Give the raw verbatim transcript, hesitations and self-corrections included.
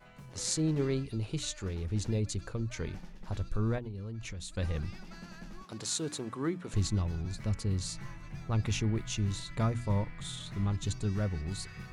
The scenery and history of his native country had a perennial interest for him, and a certain group of his novels, that is, Lancashire Witches, Guy Fawkes, The Manchester Rebels,